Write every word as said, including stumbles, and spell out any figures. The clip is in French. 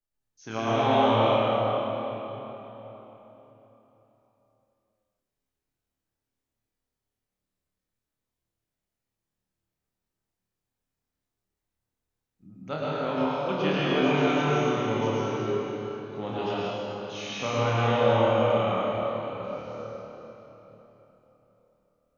C'est vraiment... euh, D'accord. Ok, je vois, je, je, je, je vois, je... Comment dire? Je suis pas vraiment... euh,